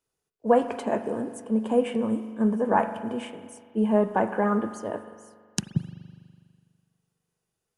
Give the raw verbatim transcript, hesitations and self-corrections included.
Wake turbulence can occasionally, under the right conditions, be heard by ground observers.